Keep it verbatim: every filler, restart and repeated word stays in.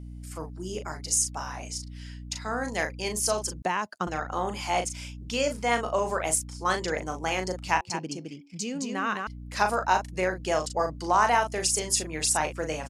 for we are despised. Turn their insults back on their own heads. Give them over as plunder in the land of captivity. Do, Do not, not cover up their guilt or blot out their sins from your sight, for they have